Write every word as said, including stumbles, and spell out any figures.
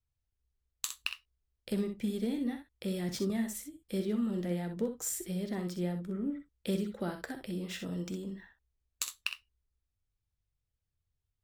Emipiira ena eya kinyaatsi eri omunda ya bokisi ey'erangi ya bururu erikwaka ey'enshonda ina.